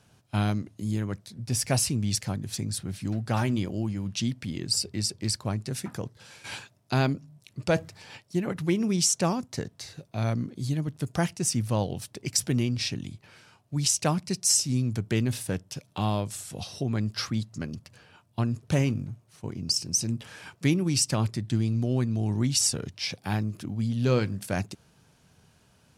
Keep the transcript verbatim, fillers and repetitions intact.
um, you know, discussing these kind of things with your gynae or your G P is is is quite difficult. Um, but you know, when we started, um, you know, the practice evolved exponentially. We started seeing the benefit of hormone treatment on pain, for instance. And then we started doing more and more research, and we learned that